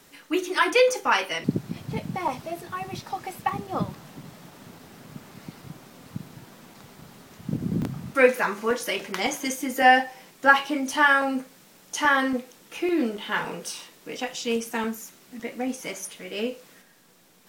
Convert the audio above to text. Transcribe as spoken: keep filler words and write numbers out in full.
We can identify them. Look, Beth, there's an Irish Cocker Spaniel. For example, just open this. This is a Black and Tan, tan Coon Hound, which actually sounds a bit racist, really.